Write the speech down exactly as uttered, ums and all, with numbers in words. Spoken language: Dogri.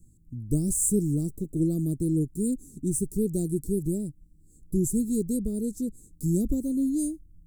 दस लक्ख कोला मते लोकें इस खेढा गी खेढेआ ऐ। तुसें गी एह्दे बारे च कि'यां पता नेईं ऐ?